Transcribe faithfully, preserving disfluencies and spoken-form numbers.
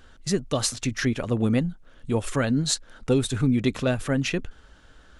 Is it thus that you treat other women, your friends, those to whom you declare friendship?